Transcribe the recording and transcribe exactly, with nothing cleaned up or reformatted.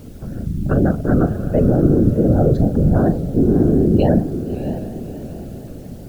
anak-anak pegang harus hati-hati ya.